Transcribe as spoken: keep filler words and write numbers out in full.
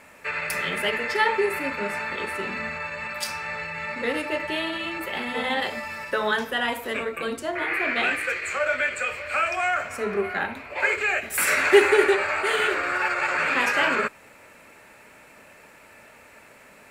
It's like the Champions League was crazy. Really good games, and the ones that I said were going to advance advanced. The tournament of power. Soy bruja. Hashtag.